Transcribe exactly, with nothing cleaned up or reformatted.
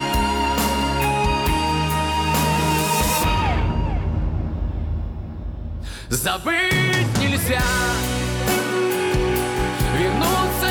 Забыть нельзя, вернуться